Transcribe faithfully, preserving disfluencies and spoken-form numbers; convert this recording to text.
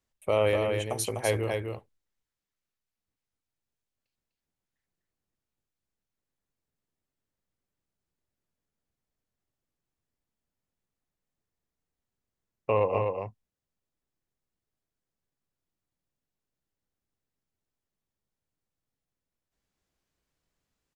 فيعني مش أحسن حاجة. اه اه اه.